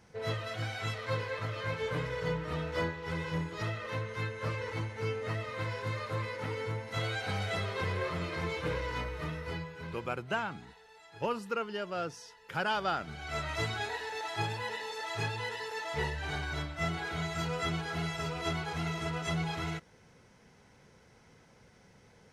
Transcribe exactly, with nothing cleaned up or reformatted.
Dobar dan, pozdravlja vas karavan.